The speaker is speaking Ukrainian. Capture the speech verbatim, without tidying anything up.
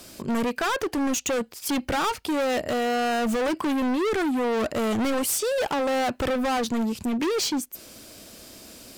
нарікати, тому що ці правки е, великою мірою, е, не усі, але переважна їхня більшість,